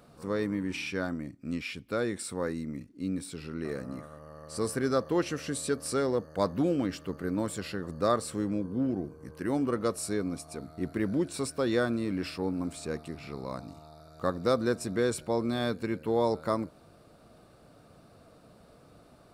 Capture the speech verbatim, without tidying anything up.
твоими вещами, не считай их своими и не сожалей о них. Сосредоточившись всецело, подумай, что приносишь их в дар своему гуру и трем драгоценностям, и прибудь в состоянии, лишенном всяких желаний. Когда для тебя исполняет ритуал кан